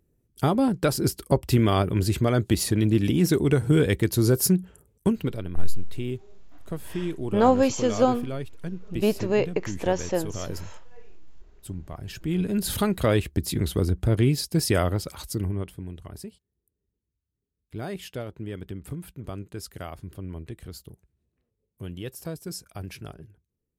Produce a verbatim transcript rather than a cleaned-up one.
Aber das ist optimal, um sich mal ein bisschen in die Lese- oder Hörecke zu setzen und mit einem heißen Tee, Kaffee oder Новый сезон vielleicht ein bisschen Битвы in der Bücherwelt zu reisen. Zum Beispiel ins Frankreich bzw. Paris des Jahres achtzehnhundertfünfunddreißig. Gleich starten wir mit dem fünften Band des Grafen von Monte Cristo. Und jetzt heißt es anschnallen.